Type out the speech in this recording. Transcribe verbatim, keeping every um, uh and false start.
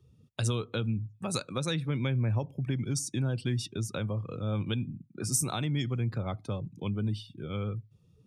Also, ähm, was, was eigentlich mein, mein Hauptproblem ist, inhaltlich, ist einfach, äh, wenn, es ist ein Anime über den Charakter und wenn ich, äh,